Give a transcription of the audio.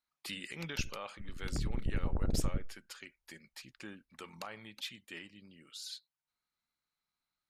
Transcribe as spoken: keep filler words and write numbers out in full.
Die englischsprachige Version ihrer Webseite trägt den Titel "The Mainichi Daily News".